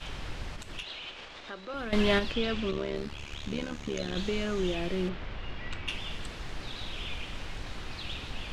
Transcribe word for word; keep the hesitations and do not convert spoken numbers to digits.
Aboro nyang ki abungwen bino pye abiro wiye aryo.